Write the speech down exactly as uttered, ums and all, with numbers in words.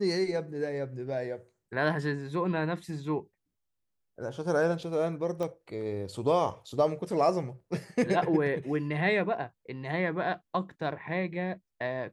ايه يا ابني ده يا ابني بقى يا ابني. لا لا، عشان ذوقنا نفس الذوق. لا شاتر ايلاند، شاتر ايلاند برضك آه، صداع صداع من كتر العظمه. لا و... والنهايه بقى، النهايه بقى اكتر حاجه آه